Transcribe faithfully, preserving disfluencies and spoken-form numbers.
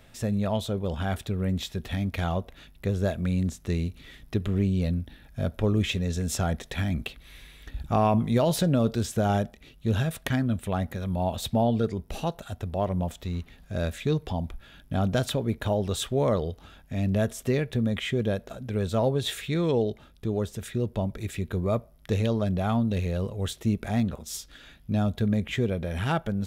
Then you also will have to rinse the tank out, because that means the debris and uh, pollution is inside the tank. Um, you also notice that you'll have kind of like a small little pot at the bottom of the uh, fuel pump. Now that's what we call the swirl, and that's there to make sure that there is always fuel towards the fuel pump if you go up the hill and down the hill or steep angles. Now to make sure that that happens,